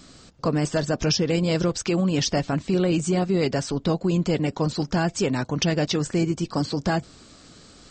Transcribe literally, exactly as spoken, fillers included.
Komesar za proširenje Evropske unije Štefan File izjavio je da su u toku interne konsultacije, nakon čega će uslijediti konsultacije